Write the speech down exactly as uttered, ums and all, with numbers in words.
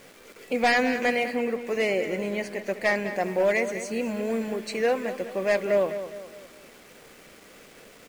Iván maneja un grupo de, de niños que tocan tambores, así, muy, muy chido. Me tocó verlo